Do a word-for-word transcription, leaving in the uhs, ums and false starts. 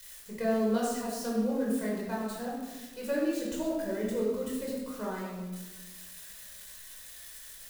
The girl must have some woman friend about her, if only to talk her into a good fit of crying.